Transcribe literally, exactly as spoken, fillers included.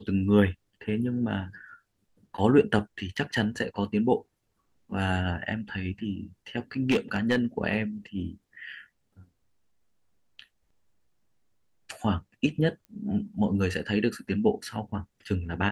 từng người, thế nhưng mà có luyện tập thì chắc chắn sẽ có tiến bộ. Và em thấy thì theo kinh nghiệm cá nhân của em thì khoảng ít nhất mọi người sẽ thấy được sự tiến bộ sau khoảng chừng là ba